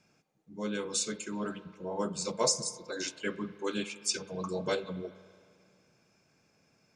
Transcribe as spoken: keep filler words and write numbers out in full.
Более высокий уровень правовой безопасности также требует более эффективного глобального